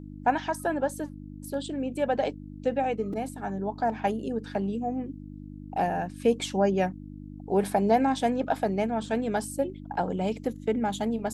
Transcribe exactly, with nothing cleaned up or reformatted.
فانا حاسه ان بس السوشيال ميديا بدات تبعد الناس عن الواقع الحقيقي وتخليهم آه فيك شويه. والفنان عشان يبقى فنان وعشان يمثل، او اللي هيكتب فيلم عشان يمثل